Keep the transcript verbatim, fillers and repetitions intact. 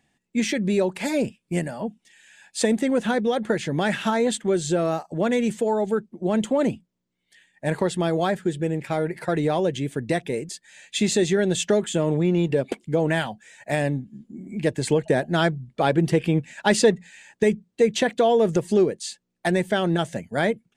you should be okay, you know. Same thing with high blood pressure. My highest was uh, one eighty-four over one twenty. And of course, my wife, who's been in card- cardiology for decades, she says, you're in the stroke zone. We need to go now and get this looked at. And I've, I've been taking, I said, they, they checked all of the fluids and they found nothing, right?